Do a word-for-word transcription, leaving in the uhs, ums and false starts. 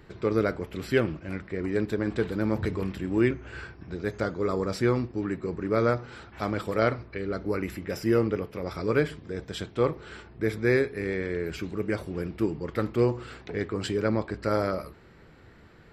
sector de la construcción, en el que evidentemente tenemos que contribuir desde esta colaboración público-privada a mejorar eh, la cualificación de los trabajadores de este sector desde eh, su propia juventud. Por tanto, eh, consideramos que esta